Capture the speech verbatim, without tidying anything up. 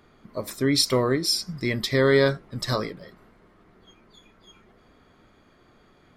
Of three stories, the interior Intellianate.